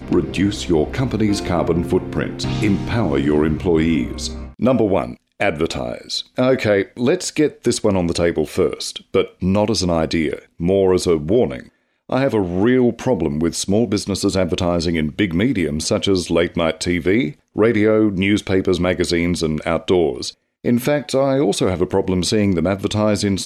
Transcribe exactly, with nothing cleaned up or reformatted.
Reduce your company's carbon footprint. Empower your employees. Number one, advertise. Okay, let's get this one on the table first, but not as an idea, more as a warning. I have a real problem with small businesses advertising in big mediums such as late-night T V, radio, newspapers, magazines, and outdoors. In fact, I also have a problem seeing them advertise in